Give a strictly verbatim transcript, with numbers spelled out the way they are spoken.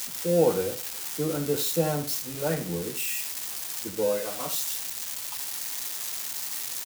order to understand the language?" the boy asked.